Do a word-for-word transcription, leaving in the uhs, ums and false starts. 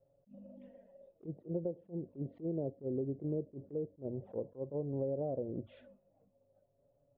Its introduction is seen as a legitimate replacement for Proton Vira range.